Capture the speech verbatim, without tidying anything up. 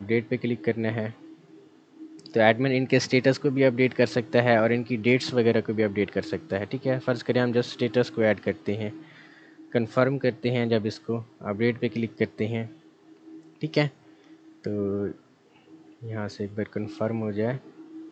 Update पे click करना है तो एडमिन इनके स्टेटस को भी अपडेट कर सकता है और इनकी डेट्स वगैरह को भी अपडेट कर सकता है। ठीक है, फ़र्ज़ करें हम जस्ट स्टेटस को ऐड करते हैं, कंफर्म करते हैं, जब इसको अपडेट पे क्लिक करते हैं। ठीक है, तो यहाँ से एक बार कंफर्म हो जाए